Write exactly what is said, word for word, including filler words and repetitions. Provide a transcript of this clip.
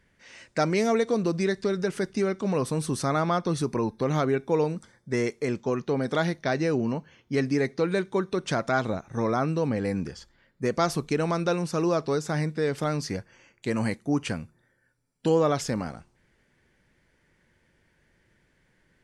También hablé con dos directores del festival como lo son Susana Matos y su productor Javier Colón de el cortometraje Calle uno y el director del corto Chatarra, Rolando Meléndez. De paso, quiero mandarle un saludo a toda esa gente de Francia que nos escuchan toda la semana.